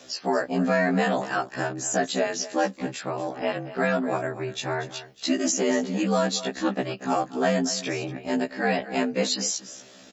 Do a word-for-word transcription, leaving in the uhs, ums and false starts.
for environmental outcomes such as flood control and groundwater recharge. To this end, he launched a company called Landstream, and the current ambitious